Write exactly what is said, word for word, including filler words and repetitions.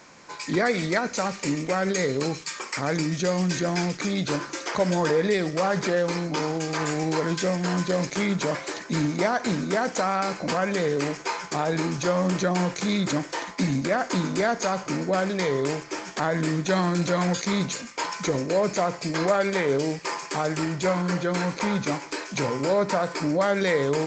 ìyá ìyá ta kì í wálẹ̀ o àlùjọ̀njọ̀n kíjọ kọ́mọ rẹ̀ lè wá jẹun o àlùjọ̀njọ̀n kíjọ ìyá ìyá ta kì í wálẹ̀ o àlùjọ̀njọ̀n kíjọ ìyá ìyá ta kì í wálẹ̀ o àlùjọ̀njọ̀n kíjọ jọ̀wọ́ ta kì í wálẹ̀ o àlùjọ̀njọ̀n kíjọ jọ̀wọ́ ta kì í wálẹ̀ o.